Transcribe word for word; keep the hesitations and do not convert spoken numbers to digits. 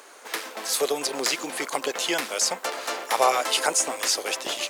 Das würde unsere Musik irgendwie komplettieren, weißt du? Aber ich kann es noch nicht so richtig. Ich